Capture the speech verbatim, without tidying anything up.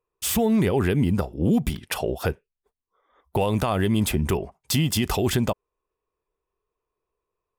双辽人民的无比仇恨。广大人民群众积极投身到